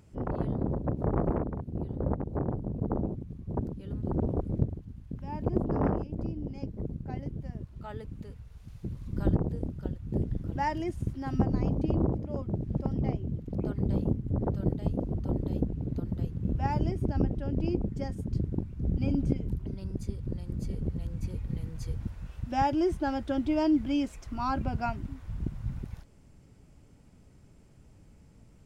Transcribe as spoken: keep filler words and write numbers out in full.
கழுத்து கழுத்து கழுத்து. Where is number nineteen? Throat, தொண்டை தொண்டை தொண்டை தொண்டை தொண்டை. Where is number twenty? Chest, நெஞ்சு நெஞ்சு நெஞ்சு நெஞ்சு நெஞ்சு. Where is number twenty-one? Breast, மார்பகம்.